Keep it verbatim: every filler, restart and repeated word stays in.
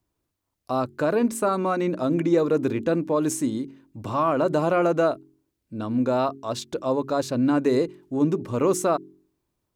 ಆ current ಸಾಮಾನಿನ್ ಅಂಗ್ಡಿಯವ್ರದ್ return policy ಭಾಳ ಧಾರಾಳದ, ನಮ್ಗ ಅಷ್ಟ್ ಅವಕಾಶ್ ಅನ್ನದೇ ಒಂದ್ ಭರೋಸಾ.